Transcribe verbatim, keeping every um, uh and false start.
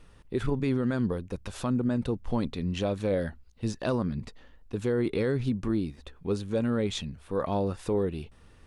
It will be remembered that the fundamental point in Javert, his element, the very air he breathed, was veneration for all authority.